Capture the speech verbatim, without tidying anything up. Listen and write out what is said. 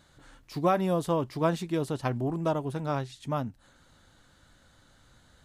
주간이어서 주간식이어서 잘 모른다라고 생각하시지만